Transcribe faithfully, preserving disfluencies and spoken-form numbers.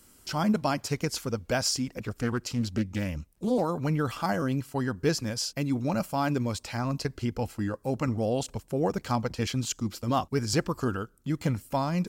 trying to buy tickets for the best seat at your favorite team's big game, or when you're hiring for your business and you want to find the most talented people for your open roles before the competition scoops them up. With ZipRecruiter, you can find,